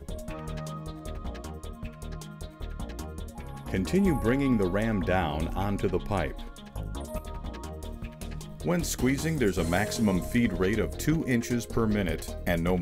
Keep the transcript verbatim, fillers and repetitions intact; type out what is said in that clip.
Continue bringing the ram down onto the pipe. When squeezing, there's a maximum feed rate of two inches per minute and no